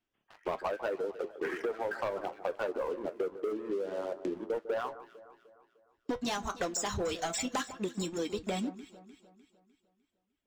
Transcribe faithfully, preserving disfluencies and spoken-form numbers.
mà phải thay đổi thực sự chứ không thôi không phải thay đổi mà trên cái uh, điểm đốt giáo. Một nhà hoạt động xã hội ở phía Bắc được nhiều người biết đến.